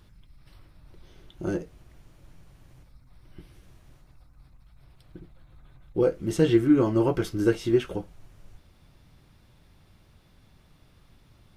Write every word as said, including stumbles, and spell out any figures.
Ouais. Ouais, mais ça j'ai vu en Europe elles sont désactivées je crois.